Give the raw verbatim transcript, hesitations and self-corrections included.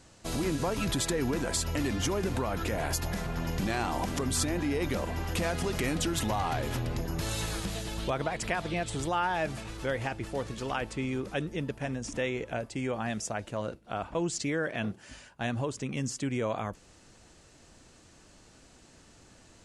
We invite you to stay with us and enjoy the broadcast. Now, from San Diego, Catholic Answers Live. Welcome back to Catholic Answers Live. Very happy fourth of July to you, Independence Day uh, to you. I am Cy Kellett, uh, host here, and I am hosting in studio our